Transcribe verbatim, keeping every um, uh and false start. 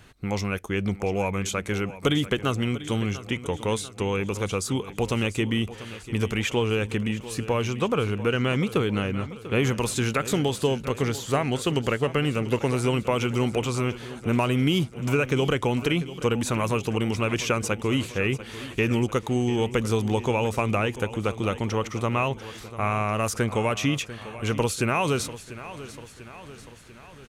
možno nejakú jednu polu alebo niečo také, že prvých pätnásť minút tomu, že ty kokos, to je bleská času a potom keby mi to prišlo, že keby si povedal, že dobre, že bereme aj my to jedna jedna. Hej, že proste, že tak som bol z toho, akože sám moc som bol prekvapený, tam dokonca si dovolím povedať, že v druhom počase nemali my dve také dobré kontry, ktoré by som nazval, že to boli možno najväčšie šance ako ich, hej. Jednu Lukaku opäť zblokovalo Van Dijk, takú, takú zakončovačku tam mal a raz ten Kovačič, že proste naozaj